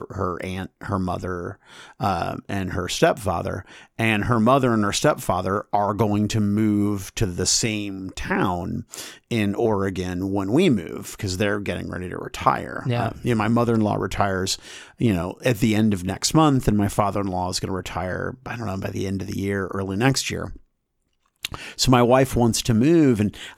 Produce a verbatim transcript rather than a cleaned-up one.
her aunt, her mother, uh, and her stepfather. And her mother and her stepfather are going to move to the same town in Oregon when we move, because they're getting ready to retire. Yeah. Uh, you know, my mother-in-law retires, you know, at the end of next month, and my father-in-law is going to retire, I don't know, by the end of the year, early next year. So my wife wants to move, and